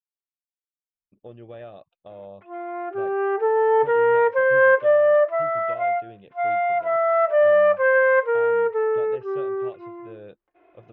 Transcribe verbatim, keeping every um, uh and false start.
on your way up are like pretty nuts. Like people die, like, people die doing it frequently. Um, and like there's certain parts of the of the